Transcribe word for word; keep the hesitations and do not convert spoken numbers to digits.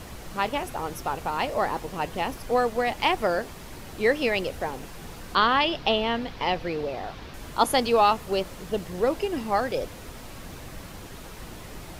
podcast on Spotify or Apple Podcasts or wherever you're hearing it from. I am everywhere. I'll send you off with The Brokenhearted.